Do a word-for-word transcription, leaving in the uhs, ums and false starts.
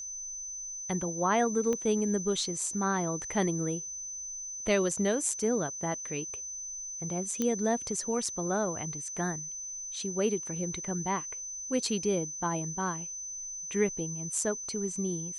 And the wild little thing in the bushes smiled cunningly. There was no still up that creek, and as he had left his horse below and his gun, she waited for him to come back, which he did by and by, dripping and soaked to his knees.